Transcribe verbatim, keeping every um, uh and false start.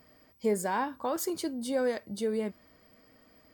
rezar? Qual o sentido de eu, de eu ir